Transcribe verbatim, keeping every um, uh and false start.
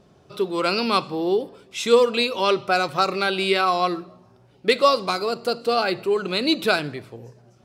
to Gauranga Mahaprabhu, surely all paraphernalia, all... Because Bhagavad Tattva I told many times before.